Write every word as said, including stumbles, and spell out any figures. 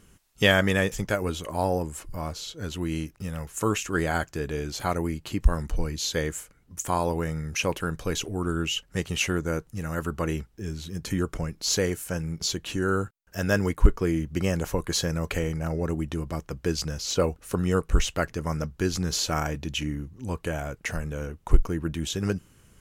Yeah, I mean, I think that was all of us as we, you know, first reacted is how do we keep our employees safe, following shelter-in-place orders, making sure that, you know, everybody is, to your point, safe and secure. And then we quickly began to focus in, okay, now what do we do about the business? So from your perspective on the business side, did you look at trying to quickly reduce inventory?